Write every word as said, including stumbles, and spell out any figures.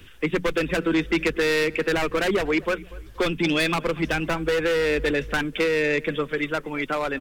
aquest potencial turístic que té, que té l'Alcora, i avui pues, continuem aprofitant també de, de l'estand que, que ens ofereix la Comunitat Valenciana.